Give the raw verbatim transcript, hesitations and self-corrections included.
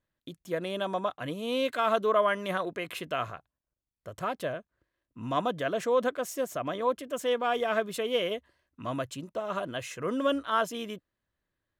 इत्यनेन मम अनेकाः दूरवाण्यः उपेक्षिताः, तथा च मम जलशोधकस्य समयोचितसेवायाः विषये मम चिन्ताः न शृण्वन् आसीदिति।